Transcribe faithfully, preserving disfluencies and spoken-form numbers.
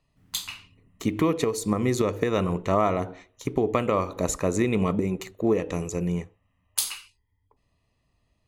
Kituo cha usimamizi wa fedha na utawala kipo upande wa kaskazini mwa Benki Kuu ya Tanzania.